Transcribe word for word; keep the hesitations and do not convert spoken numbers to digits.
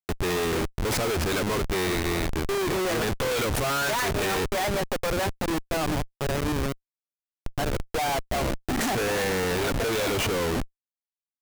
este, vos sabés el amor que, que tienen todos los fans. Hace este, años te acordás que estábamos por ahí, en la previa de los shows.